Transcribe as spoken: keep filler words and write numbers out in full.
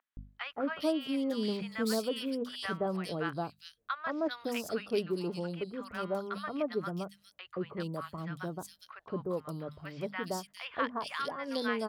ꯑꯩꯈꯣꯏꯒꯤ ꯅꯨꯡꯁꯤꯅꯕꯒꯤ ꯈꯨꯗꯝ ꯑꯣꯏꯕ ꯑꯃꯁꯨꯡ ꯑꯩꯈꯣꯏꯒꯤ ꯂꯨꯍꯣꯡꯕꯒꯤ ꯊꯧꯔꯝ ꯑꯃꯒꯤꯗꯃꯛ ꯑꯩꯈꯣꯏꯅ ꯄꯥꯝꯖꯕ ꯈꯨꯗꯣꯞ ꯑꯃ ꯐꯪꯕꯁꯤꯗ ꯑꯩꯍꯥꯛ ꯌꯥꯝꯅ